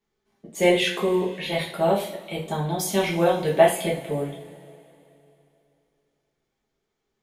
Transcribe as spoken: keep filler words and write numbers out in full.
Željko Jerkov est un ancien joueur de basket-ball.